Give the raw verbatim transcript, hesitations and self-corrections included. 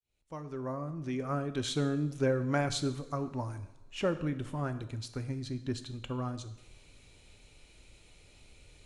Farther on, the eye discerned their massive outline, sharply defined against the hazy distant horizon.